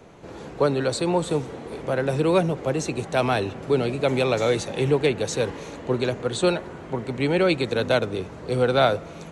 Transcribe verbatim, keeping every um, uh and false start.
Cuando lo hacemos en, para las drogas nos parece que está mal. Bueno, hay que cambiar la cabeza, es lo que hay que hacer. Porque las personas, porque primero hay que tratar de, es verdad,